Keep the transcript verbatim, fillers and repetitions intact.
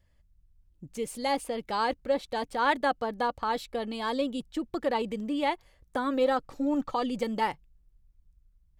जिसलै सरकार भ्रश्टाचार दा पर्दाफाश करने आह्‌लें गी चुप कराई दिंदी ऐ तां मेरा खून खौली जंदा ऐ।